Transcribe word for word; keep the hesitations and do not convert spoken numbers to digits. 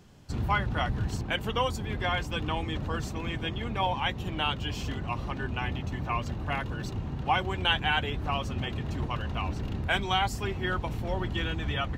some firecrackers. And for those of you guys that know me personally, then you know I cannot just shoot one hundred ninety-two thousand crackers. Why wouldn't I add eight thousand, make it two hundred thousand? And lastly here, before we get into the epic